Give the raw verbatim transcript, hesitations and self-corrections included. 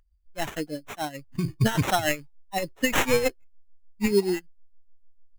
Yes, I did. Sorry. Not sorry. I appreciate you